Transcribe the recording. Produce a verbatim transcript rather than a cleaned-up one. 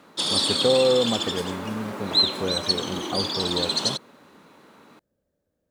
Más que todo materialismo como que puede hacer un autodidacta.